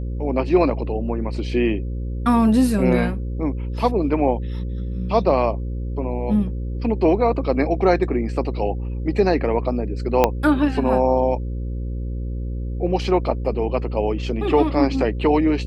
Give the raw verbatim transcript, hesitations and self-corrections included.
同じようなことを思いますし。ああ、ですよね。うん、うん、多分でも、ただ、その、うん、その動画とかね、送られてくるインスタとかを見てないからわかんないですけど、はいはいはい、その、面白かった動画とかを一緒に共感したい、共有したい